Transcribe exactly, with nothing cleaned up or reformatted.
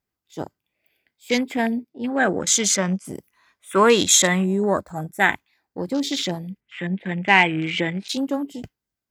者，宣称因为我是生子，所以神与我同在，我就是神，神存在于人心中之